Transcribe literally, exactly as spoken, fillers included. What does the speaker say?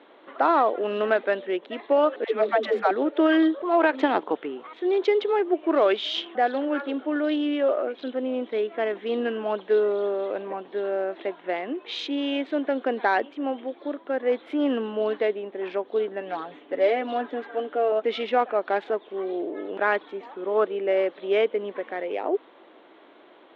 Da, un nume pentru echipă, își va face salutul. Cum au reacționat copiii? Sunt din ce în ce mai bucuroși. De-a lungul timpului sunt unii dintre ei care vin în mod, în mod frecvent și sunt încântați. Mă bucur că rețin multe dintre jocurile noastre. Mulți îmi spun că se și joacă acasă cu frații, surorile, prietenii pe care îi au.